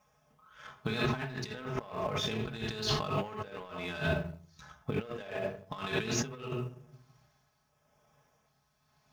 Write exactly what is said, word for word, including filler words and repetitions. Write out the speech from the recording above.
We can find the general for simple digits for more than one year. We know that on a principal